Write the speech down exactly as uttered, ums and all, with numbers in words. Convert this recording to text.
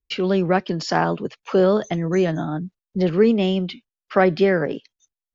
eventually reconciled with Pwyll and Rhiannon and is renamed Pryderi.